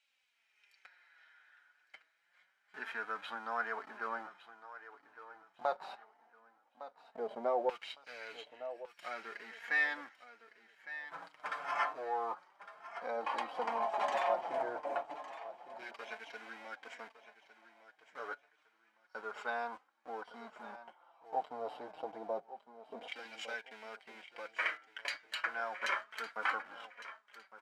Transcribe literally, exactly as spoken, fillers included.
If you have absolutely no idea what you're doing, absolutely no idea what you're doing, but but this now works as either a fan, either a fan, or as a seven one fifty-five heater. And of course, I just had to remark this one. Of it, either fan or heat, and ultimately I'll say something about obscuring the factory markings, but for now, serves my purpose.